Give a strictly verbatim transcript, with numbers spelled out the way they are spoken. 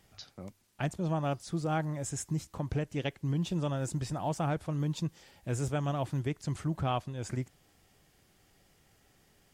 Ja. Eins müssen wir dazu sagen, es ist nicht komplett direkt in München, sondern es ist ein bisschen außerhalb von München. Es ist, wenn man auf dem Weg zum Flughafen ist, liegt